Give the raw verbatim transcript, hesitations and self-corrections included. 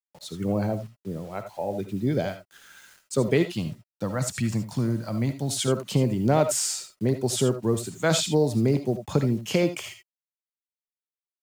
So if you don't want to have, you know, alcohol, they can do that. So baking, the recipes include a maple syrup candy nuts, maple syrup roasted vegetables, maple pudding cake,